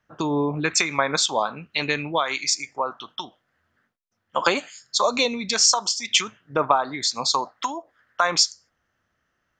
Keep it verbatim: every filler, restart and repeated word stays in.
to, let's say, minus one, and then y is equal to two. Okay, so again, we just substitute the values, no? So two times